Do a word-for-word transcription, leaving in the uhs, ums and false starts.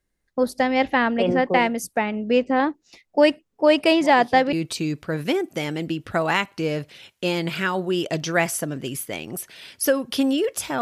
उस टाइम यार फैमिली के साथ बिल्कुल। टाइम स्पेंड भी था। कोई कोई कहीं जाता भी to prevent them and be proactive in how we address some of these things. So can you tell